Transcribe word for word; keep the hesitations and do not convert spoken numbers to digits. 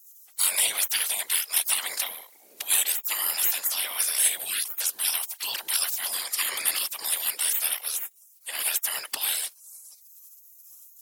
And he was talking about not having to wait his turn, essentially. It was, he watched his brother, older brother for a long time, and then ultimately one day said it was, you know, his turn to play.